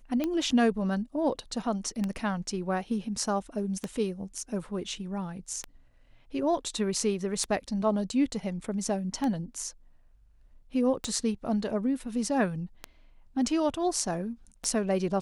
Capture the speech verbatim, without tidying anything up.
An English nobleman ought to hunt in the county where he himself owns the fields over which he rides. He ought to receive the respect and honour due to him from his own tenants. He ought to sleep under a roof of his own, and he ought also, so Lady Love